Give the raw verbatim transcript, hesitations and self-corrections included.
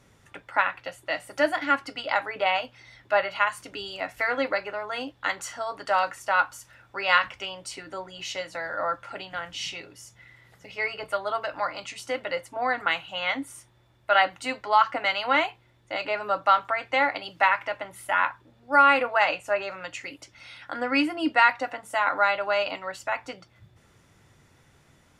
to practice this. It doesn't have to be every day, but it has to be fairly regularly until the dog stops reacting to the leashes or, or putting on shoes. So here he gets a little bit more interested, but it's more in my hands. But I do block him anyway. So I gave him a bump right there, and he backed up and sat right away. So I gave him a treat. And the reason he backed up and sat right away and respected